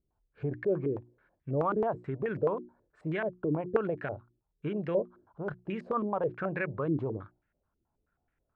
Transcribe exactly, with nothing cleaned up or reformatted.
ᱦᱤᱨᱠᱟᱹ ᱜᱮ ᱱᱚᱣᱟ ᱨᱮᱭᱟᱜ ᱥᱤᱵᱤᱞ ᱫᱚ ᱥᱤᱭᱟ ᱴᱚᱢᱮᱴᱳ ᱞᱮᱠᱟ ᱤᱧ ᱫᱚ ᱟᱨ ᱛᱤᱥ ᱦᱚᱸ ᱱᱚᱣᱟ ᱨᱮᱥᱴᱩᱨᱮᱱᱴ ᱨᱮ ᱵᱟᱹᱧ ᱡᱚᱢᱟ